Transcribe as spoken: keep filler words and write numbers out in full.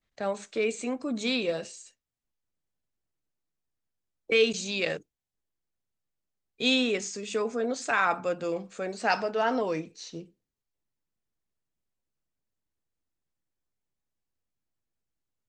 Então, fiquei cinco dias. Seis dias. Isso, o show foi no sábado. Foi no sábado à noite.